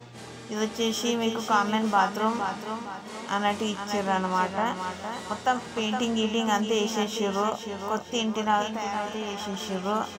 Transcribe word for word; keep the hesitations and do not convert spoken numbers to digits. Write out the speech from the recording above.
ఇది వచ్చేసి మీకు కామన్ బాత్రూమ్ అన్నట్టు ఇచ్చారు అనమాట. మొత్తం పెయింటింగ్ గీటింగ్ అంతా వేసేసారు, కొత్త ఇంటిని అయితే వేసేసారు.